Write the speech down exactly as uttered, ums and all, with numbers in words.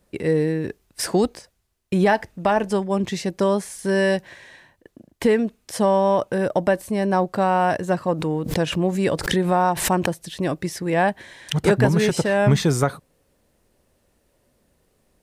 yy, wschód i jak bardzo łączy się to z tym, co obecnie nauka Zachodu też mówi, odkrywa, fantastycznie opisuje. No tak, i okazuje my się... To, my się zach-